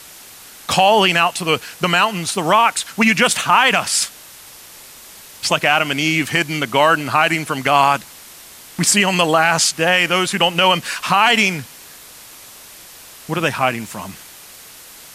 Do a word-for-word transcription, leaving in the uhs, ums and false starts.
calling out to the, the mountains, the rocks, will you just hide us? It's like Adam and Eve hid in the garden, hiding from God. We see on the last day, those who don't know him hiding. What are they hiding from?